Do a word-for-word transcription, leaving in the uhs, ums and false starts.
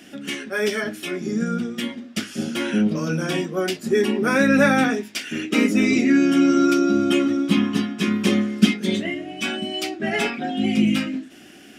I had for you. All I want in my life is you.